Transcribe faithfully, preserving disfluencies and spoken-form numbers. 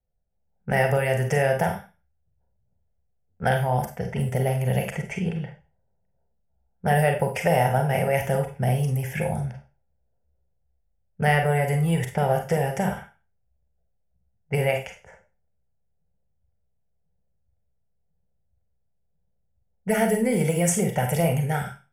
När jag började döda. När hatet inte längre räckte till. När det höll på att kväva mig och äta upp mig inifrån. När jag började njuta av att döda. Direkt. Det hade nyligen slutat regna